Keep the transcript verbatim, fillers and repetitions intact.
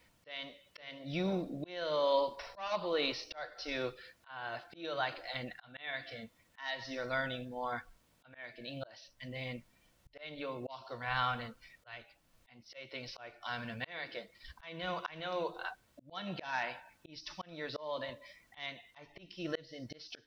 then then you will probably start to uh, feel like an American as you're learning more American English, and then then you'll walk around and like and say things like, I'm an American. I know I know uh, one guy, he's twenty years old, and and I think he lives in District